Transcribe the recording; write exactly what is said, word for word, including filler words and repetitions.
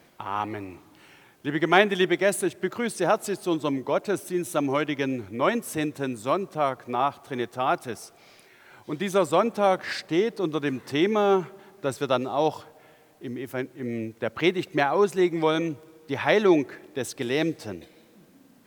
Amen. Liebe Gemeinde, liebe Gäste, ich begrüße Sie herzlich zu unserem Gottesdienst am heutigen neunzehnten Sonntag nach Trinitatis. Und dieser Sonntag steht unter dem Thema, das wir dann auch im, in der Predigt mehr auslegen wollen, die Heilung des Gelähmten.